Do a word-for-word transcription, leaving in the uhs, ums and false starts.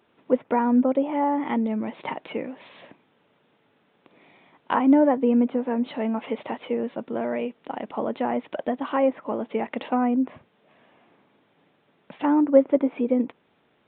with brown body hair and numerous tattoos. I know that the images I'm showing of his tattoos are blurry, I apologize, but they're the highest quality I could find. Found with the decedent